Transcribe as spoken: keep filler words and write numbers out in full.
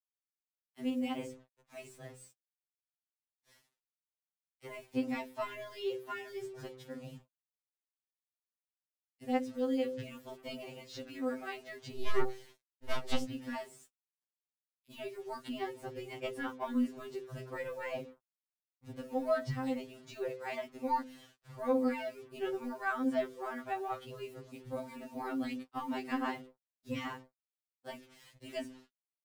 I mean, that is priceless. And I think I finally, finally it's clicked for me. And that's really a beautiful thing, and it should be a reminder to you, not just because, you know, you're working on something, that it's not always going to click right away. But the more time that you do it, right, like the more program, you know, the more rounds I've run by walking away from reprogram, the more I'm like, oh my God, yeah. Like, because